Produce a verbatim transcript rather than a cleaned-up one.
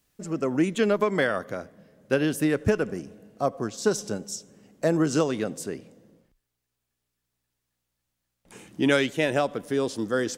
with a region of America that is the epitome of persistence and resiliency. You know, you can't help but feel some very